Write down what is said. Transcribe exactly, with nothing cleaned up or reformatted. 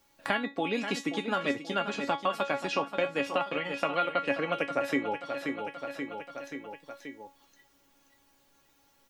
Κάνει πολύ ελκυστική την Αμερική να πεις ότι θα πάω, θα καθίσω πέντε εφτά χρόνια και θα βγάλω κάποια χρήματα και θα φύγω.